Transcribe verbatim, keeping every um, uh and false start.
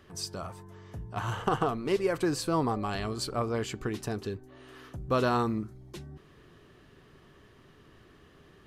stuff. Uh, maybe after this film I might. I was I was actually pretty tempted. But um